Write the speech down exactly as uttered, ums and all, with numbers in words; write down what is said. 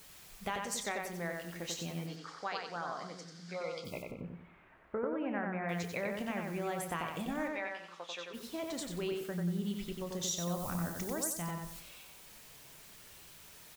That describes American Christianity quite well, and it's very convicting. Early in our marriage, Eric and I realized that in our American culture, we can't just wait for needy people to show up on our doorstep.